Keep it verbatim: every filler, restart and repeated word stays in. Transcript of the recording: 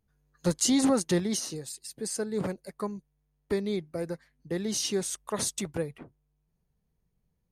The cheese was delicious, especially when accompanied by the delicious crusty bread.